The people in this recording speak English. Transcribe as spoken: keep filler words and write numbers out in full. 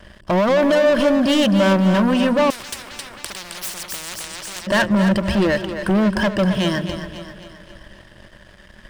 Oh, no, indeed, Mum, no, you won't. At that moment appeared, gruel cup in hand.